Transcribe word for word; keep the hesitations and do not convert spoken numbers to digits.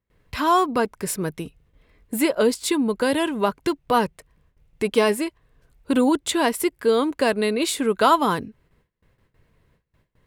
ٹھاو بدقسمتی ز أسۍ چھ مقرر وقتہٕ پتھ تکیاز روٗد چھ اسہ کٲم کرنہٕ نش رکاوان۔